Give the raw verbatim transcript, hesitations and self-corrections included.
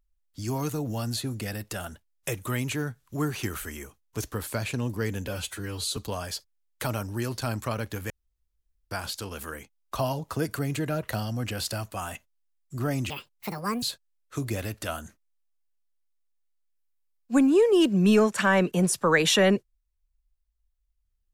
You're the ones who get it done. At Grainger, we're here for you with professional-grade industrial supplies. Count on real-time product availability, fast delivery. Call, click Grainger dot com, or just stop by. Grainger, for the ones who get it done. When you need mealtime inspiration,